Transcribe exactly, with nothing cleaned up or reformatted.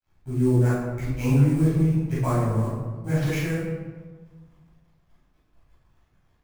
Will you not be angry with me if I am wrong, Master Sheriff?